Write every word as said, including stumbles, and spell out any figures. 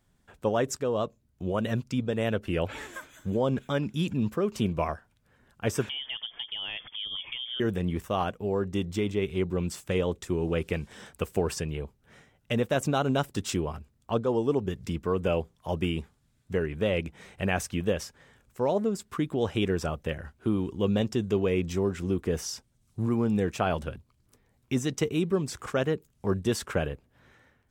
The lights go up, one empty banana peel, one uneaten protein bar. I said, than you thought, or did J J. Abrams fail to awaken the Force in you? And if that's not enough to chew on, I'll go a little bit deeper, though I'll be very vague, and ask you this. For all those prequel haters out there who lamented the way George Lucas ruined their childhood, is it to Abrams' credit or discredit